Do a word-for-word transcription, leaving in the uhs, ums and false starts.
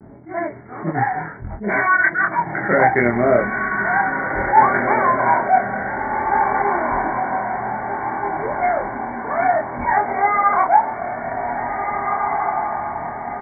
Cracking him up.